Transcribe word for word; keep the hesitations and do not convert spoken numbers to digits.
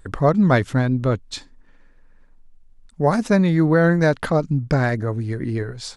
Pardon, my friend, but why then are you wearing that cotton bag over your ears?